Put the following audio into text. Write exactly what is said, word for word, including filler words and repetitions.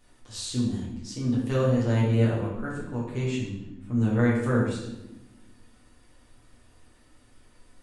The sumac seemed to fill his idea of a perfect location from the very first.